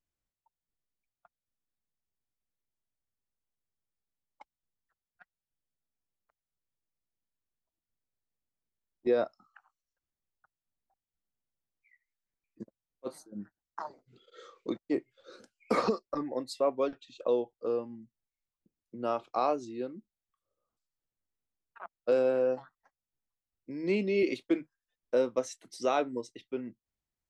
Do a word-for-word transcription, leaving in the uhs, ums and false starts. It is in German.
Ja, trotzdem. Okay. Ähm, Und zwar wollte ich auch ähm, nach Asien. Äh, nee, nee, ich bin, äh, was ich dazu sagen muss, ich bin